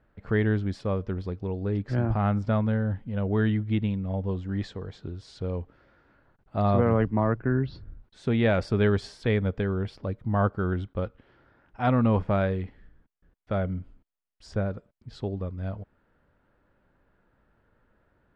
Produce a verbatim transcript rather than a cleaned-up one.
craters. We saw that there was like little lakes yeah. and ponds down there. You know, where are you getting all those resources? So, um, so they're like markers. So yeah, so they were saying that there were like markers, but I don't know if I, if I'm set sold on that one.